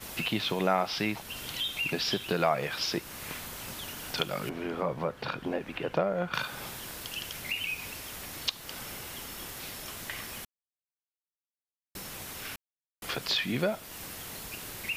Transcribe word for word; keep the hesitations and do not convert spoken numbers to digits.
cliquez sur lancer le site de l'A R C. Cela ouvrira votre navigateur. Faites suivant.